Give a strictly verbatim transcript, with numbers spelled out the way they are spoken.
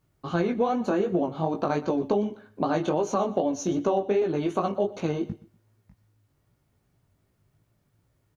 喺灣仔皇后大道東買咗三磅士多啤梨返屋企。